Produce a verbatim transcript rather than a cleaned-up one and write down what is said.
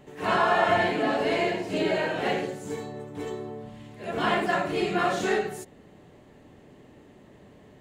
Keiner lebt hier rechts. Gemeinsam Klimaschutz.